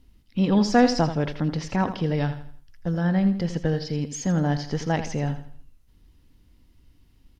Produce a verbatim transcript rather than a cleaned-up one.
He also suffered from dyscalculia, a learning disability similar to dyslexia.